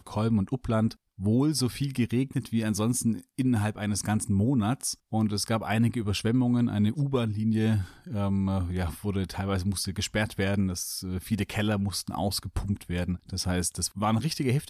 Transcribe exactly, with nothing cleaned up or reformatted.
Kolben und Uppland wohl so viel geregnet wie ansonsten innerhalb eines ganzen Monats. Und es gab einige Überschwemmungen. Eine U-Bahn-Linie ähm, ja, wurde teilweise musste gesperrt werden. Das, äh, viele Keller mussten ausgepumpt werden. Das heißt, das war eine richtige heftige